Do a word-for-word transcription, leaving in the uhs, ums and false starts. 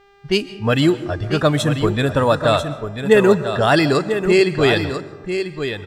మరియు అధిక కమిషన్ పొందిన తర్వాత నేను గాలిలో తేలిపోయాను తేలిపోయాను